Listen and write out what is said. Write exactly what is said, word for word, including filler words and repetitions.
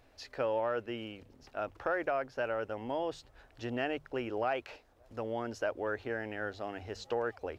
Mexico are the uh, prairie dogs that are the most genetically like the ones that were here in Arizona historically.